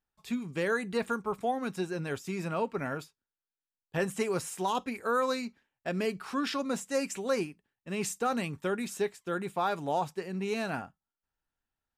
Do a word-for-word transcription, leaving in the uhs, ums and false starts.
Two very different performances in their season openers. Penn State was sloppy early and made crucial mistakes late in a stunning thirty-six thirty-five loss to Indiana.